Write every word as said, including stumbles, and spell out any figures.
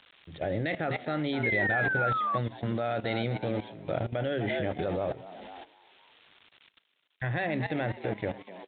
Yani ne katsan iyidir yani arkadaşlık konusunda, deneyim konusunda. Ben öyle düşünüyorum biraz abi. Aha, endisi ben size bakıyorum.